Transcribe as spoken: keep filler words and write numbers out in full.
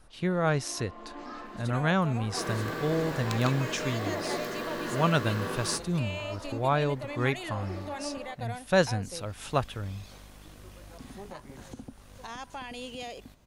Here I sit, and around me stand old and young trees, one of them festooned with wild grapevines, and pheasants are fluttering.